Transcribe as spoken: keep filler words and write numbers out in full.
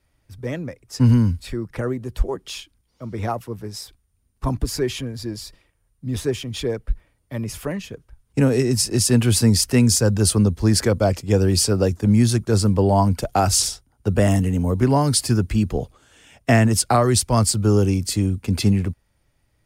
his bandmates, mm-hmm. to carry the torch on behalf of his compositions, his musicianship, and his friendship. You know, it's it's interesting. Sting said this when the Police got back together. He said, like, the music doesn't belong to us, the band, anymore. It belongs to the people. And it's our responsibility to continue to